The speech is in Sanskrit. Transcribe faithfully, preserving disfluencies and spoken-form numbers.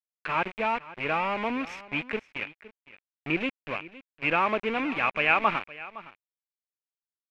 कार्यात् विरामं स्वीकृत्य मिलित्वा विरामदिनं यापयामः।